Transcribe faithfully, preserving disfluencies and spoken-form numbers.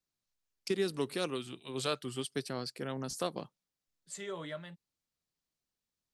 Querías bloquearlos, o sea, tú sospechabas que era una estafa. Sí, obviamente.